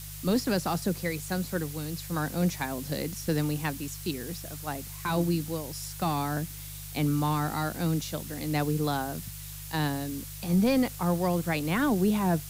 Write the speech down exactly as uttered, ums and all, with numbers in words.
most of us also carry some sort of wounds from our own childhood. So then we have these fears of like how we will scar and mar our own children that we love. Um, and then our world right now, we have